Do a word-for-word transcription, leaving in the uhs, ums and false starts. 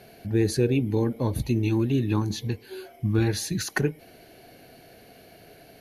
Advisory board of the newly launched VerseScript